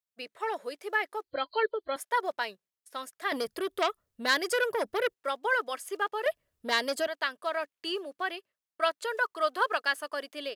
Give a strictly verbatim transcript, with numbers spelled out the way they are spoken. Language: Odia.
ବିଫଳ ହୋଇଥିବା ଏକ ପ୍ରକଳ୍ପ ପ୍ରସ୍ତାବ ପାଇଁ ସଂସ୍ଥା ନେତୃତ୍ୱ ମ୍ୟାନେଜରଙ୍କ ଉପରେ ପ୍ରବଳ ବର୍ଷିବା ପରେ ମ୍ୟାନେଜର ତାଙ୍କର ଟିମ୍ ଉପରେ ପ୍ରଚଣ୍ଡ କ୍ରୋଧ ପ୍ରକାଶ କରିଥିଲେ।